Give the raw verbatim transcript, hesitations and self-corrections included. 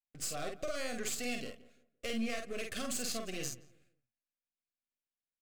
side, but I understand it. And yet, when it comes to something as